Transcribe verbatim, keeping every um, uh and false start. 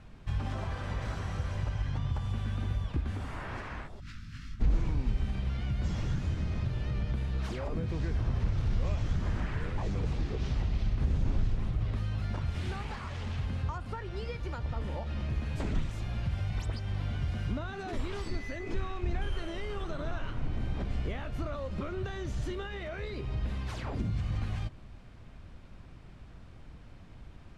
やめとけ。なんだ、あっさり逃げちまったぞ。まだ広く戦場を見られてねえようだな。奴らを分断しちまえよい。